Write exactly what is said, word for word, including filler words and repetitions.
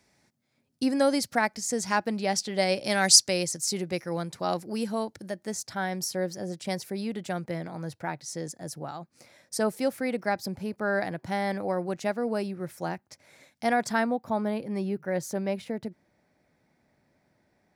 Even though these practices happened yesterday in our space at Studebaker one twelve, we hope that this time serves as a chance for you to jump in on those practices as well. So feel free to grab some paper and a pen or whichever way you reflect, and our time will culminate in the Eucharist, so make sure to